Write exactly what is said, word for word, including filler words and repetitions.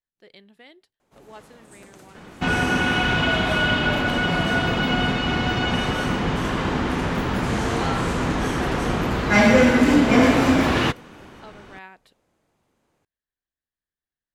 the infant, but Watson and Rayner wanted of a rat